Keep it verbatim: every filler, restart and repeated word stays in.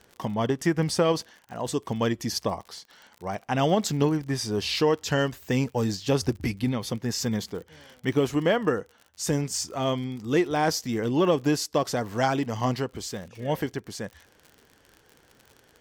commodity themselves and also commodity stocks, right? And I want to know if this is a short-term thing or is just the beginning of something sinister. Mm. Because remember, since um, late last year, a lot of these stocks have rallied one hundred percent, sure. one hundred fifty percent.